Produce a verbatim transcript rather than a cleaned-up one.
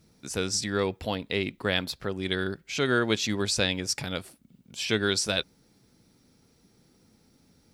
it says zero point eight grams per liter sugar, which you were saying is kind of sugars that